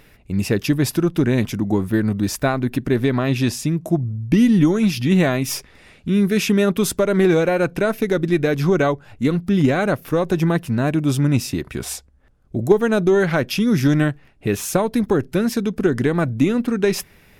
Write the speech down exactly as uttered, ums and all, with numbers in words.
iniciativa estruturante do governo do estado que prevê mais de cinco bilhões de reais em investimentos para melhorar a trafegabilidade rural e ampliar a frota de maquinário dos municípios. O governador Ratinho Júnior ressalta a importância do programa dentro da